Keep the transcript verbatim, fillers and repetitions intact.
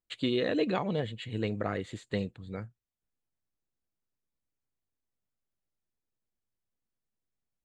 Acho que é legal, né, a gente relembrar esses tempos, né?